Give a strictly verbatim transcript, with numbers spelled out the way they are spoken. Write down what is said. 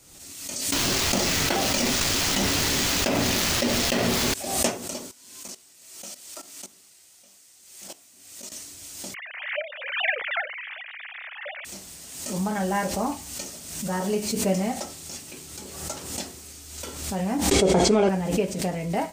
ரொம்ப நல்லா இருக்கும் garlic chicken பாருங்க. இப்போ பச்சை மிளகாய் நறுக்கி வச்சிருக்கேன் ரெண்டு.